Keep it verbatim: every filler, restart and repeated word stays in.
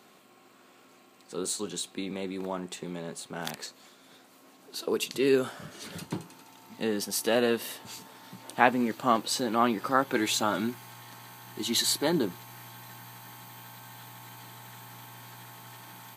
So this will just be maybe one or two minutes max. So what you do is, instead of having your pump sitting on your carpet or something, is you suspend them.